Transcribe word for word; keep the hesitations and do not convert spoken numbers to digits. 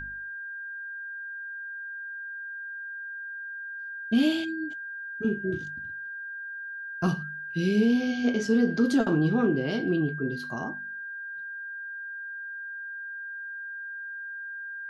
えー、うんうん。あ、えー、え、それどちらも日本で見に行くんですか？